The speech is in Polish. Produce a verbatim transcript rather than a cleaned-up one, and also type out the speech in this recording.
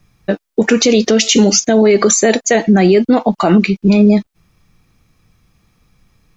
uczucie litości mu stało jego serce na jedno okamgnienie.